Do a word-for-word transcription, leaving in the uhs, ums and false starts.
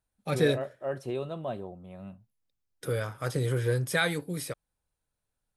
对，而且而而且又那么有名。对啊，而且你说人家喻户晓。